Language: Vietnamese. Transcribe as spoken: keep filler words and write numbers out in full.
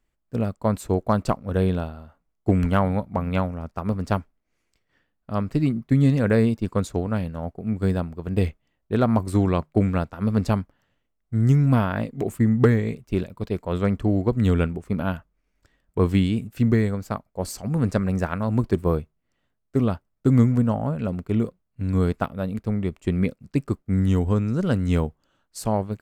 Tức là con số quan trọng ở đây là cùng nhau, bằng nhau là tám mươi phần trăm. Um, thế thì tuy nhiên ở đây thì con số này nó cũng gây ra một cái vấn đề. Đấy là mặc dù là cùng là tám mươi phần trăm, nhưng mà ấy, bộ phim B ấy, thì lại có thể có doanh thu gấp nhiều lần bộ phim A. Bởi vì ấy, phim B không sao, có sáu mươi phần trăm đánh giá nó ở mức tuyệt vời. Tức là tương ứng với nó ấy, là một cái lượng người tạo ra những thông điệp truyền miệng tích cực nhiều hơn rất là nhiều so với